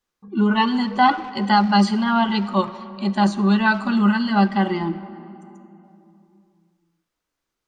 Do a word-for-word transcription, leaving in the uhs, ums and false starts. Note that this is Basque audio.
lurraldetan eta Baxenabarreko eta Zuberoako lurralde bakarrean.